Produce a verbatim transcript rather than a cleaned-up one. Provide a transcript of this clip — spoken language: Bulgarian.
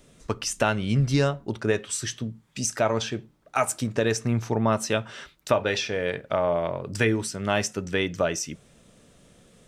Пакистан и Индия, откъдето също изкарваше адски интересна информация. Това беше а, две хиляди и осемнадесета - две хиляди и двадесета